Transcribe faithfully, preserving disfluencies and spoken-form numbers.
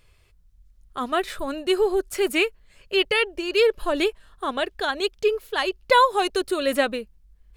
আমার সন্দেহ হচ্ছে যে এটার দেরির ফলে আমার কানেক্টিং ফ্লাইটটাও হয়তো চলে যাবে।